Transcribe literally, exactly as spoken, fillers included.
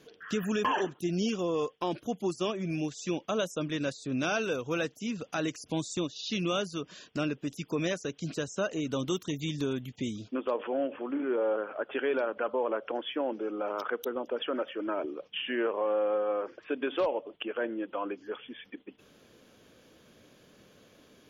Que voulez-vous obtenir euh, en proposant une motion à l'Assemblée nationale relative à l'expansion chinoise dans le petit commerce à Kinshasa et dans d'autres villes euh, du pays? Nous avons voulu euh, attirer la, d'abord l'attention de la représentation nationale sur euh, ce désordre qui règne dans l'exercice du pays.